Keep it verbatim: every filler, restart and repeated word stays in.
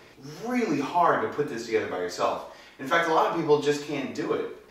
Really hard to put this together by yourself. In fact, a lot of people just can't do it.